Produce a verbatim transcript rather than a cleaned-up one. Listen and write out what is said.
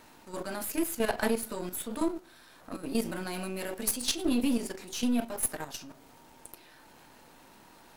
в органах следствия, арестован судом, избрана ему мера пресечения в виде заключения под стражу.